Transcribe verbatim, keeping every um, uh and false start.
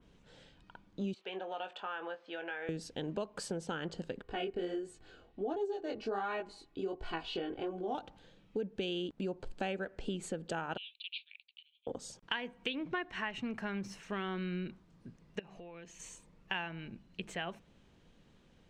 You spend a lot of time with your nose in books and scientific papers. What is it that drives your passion, and what would be your favourite piece of data to track? I think my passion comes from the horse um, itself.